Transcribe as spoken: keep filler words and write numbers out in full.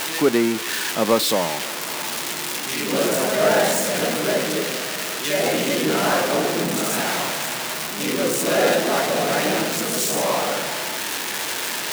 iniquity of us all. He was oppressed and afflicted, yet he did not open his mouth. He was led like a lamb to the slaughter.